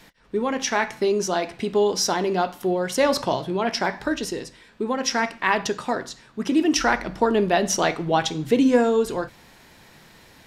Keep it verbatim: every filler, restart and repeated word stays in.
We want to track things like people signing up for sales calls. We want to track purchases. We want to track add to carts. We can even track important events like watching videos or